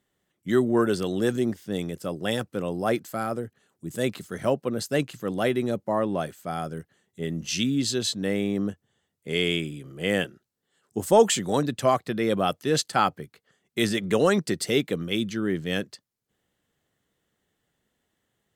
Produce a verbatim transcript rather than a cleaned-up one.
Your word is a living thing. It's a lamp and a light, Father. We thank you for helping us. Thank you for lighting up our life, Father. In Jesus' name, amen. Well, folks, you're going to talk today about this topic. Is it going to take a major event?